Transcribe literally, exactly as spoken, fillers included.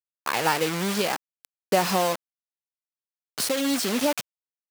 外来的语言。然后所以今天